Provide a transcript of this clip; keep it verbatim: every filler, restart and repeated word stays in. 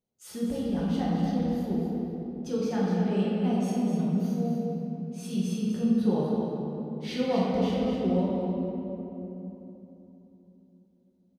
慈悲良善的天父，就像一位耐心的农夫，细心耕作，使我们的生活